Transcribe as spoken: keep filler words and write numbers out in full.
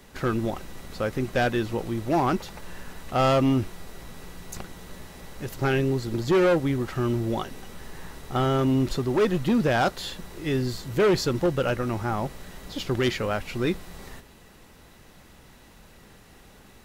turn one. So I think that is what we want. Um, if the planet angle is into zero, we return one. Um, so the way to do that is very simple, but I don't know how. It's just a ratio, actually.